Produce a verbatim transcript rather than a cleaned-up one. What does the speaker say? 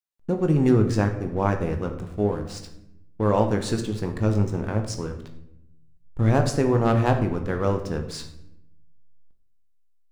Nobody knew exactly why they had left the forest, where all their sisters and cousins and aunts lived. Perhaps they were not happy with their relatives.